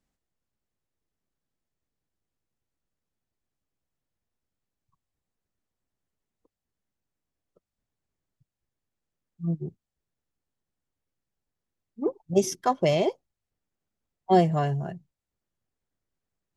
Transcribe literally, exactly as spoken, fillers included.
うん。んネスカフェ？はいはいはい。